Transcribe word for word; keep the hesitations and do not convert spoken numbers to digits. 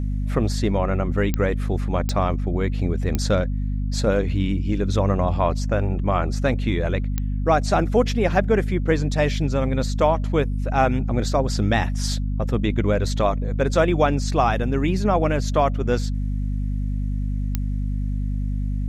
from CMON, and I'm very grateful for my time for working with him. So so he, he lives on in our hearts and minds. Thank you, Alec. Right, so unfortunately, I have got a few presentations, and I'm going to start with um, I'm going to start with some maths. I thought it would be a good way to start, but it's only one slide. And the reason I want to start with this